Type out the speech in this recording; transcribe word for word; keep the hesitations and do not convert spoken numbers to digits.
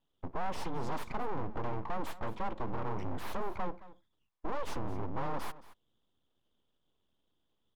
Лошади за скромным пареньком с потертой дорожной сумкой больше улыбался.